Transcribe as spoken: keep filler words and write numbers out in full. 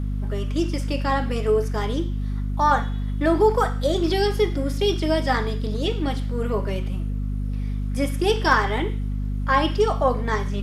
हो गई थी, जिसके कारण बेरोजगारी और लोगों को एक जगह से दूसरी जगह जाने के लिए मजबूर हो गए थे, जिसके कारण आईटी ऑर्गेनाइजेशन